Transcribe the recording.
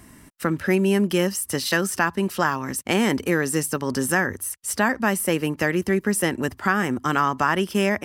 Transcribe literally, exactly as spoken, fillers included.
From premium gifts to show-stopping flowers and irresistible desserts, start by saving thirty-three percent with Prime on all body care